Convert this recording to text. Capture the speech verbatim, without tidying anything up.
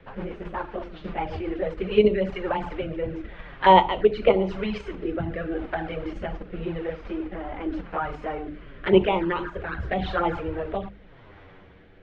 because it's the South Gloucestershire Best University, the University of the West of England, uh, which again has recently won government funding to set up a university uh, enterprise zone. And again, that's about specialising in robotics.